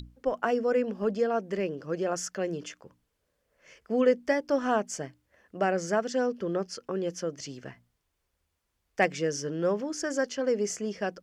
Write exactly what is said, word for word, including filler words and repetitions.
Po Ivorym hodila drink, hodila skleničku. Kvůli této hádce bar zavřel tu noc o něco dříve. Takže znovu se začaly vyslýchat